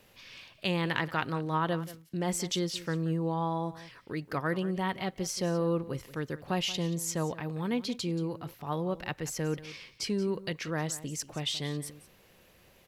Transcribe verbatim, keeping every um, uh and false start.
And I've gotten a lot of messages from you all regarding that episode with further questions. So I wanted to do a follow-up episode to address these questions.